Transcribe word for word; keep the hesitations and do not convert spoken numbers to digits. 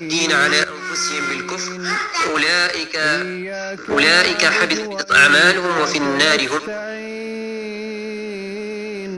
الدين على أنفسهم بالكفر أولئك أولئك حبطت أعمالهم وفي النار هم